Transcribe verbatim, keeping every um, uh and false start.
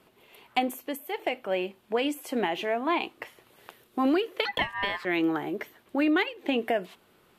and specifically ways to measure length. When we think of measuring length, we might think of